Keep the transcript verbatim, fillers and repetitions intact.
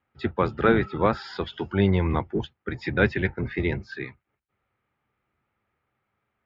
Позвольте поздравить вас со вступлением на пост Председателя Конференции.